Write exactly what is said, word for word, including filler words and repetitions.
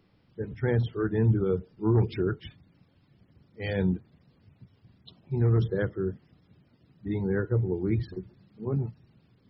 that transferred into a rural church. And he noticed after being there a couple of weeks that it wasn't